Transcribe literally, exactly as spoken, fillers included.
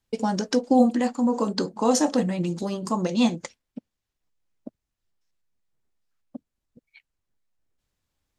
Y cuando tú cumplas como con tus cosas, pues no hay ningún inconveniente.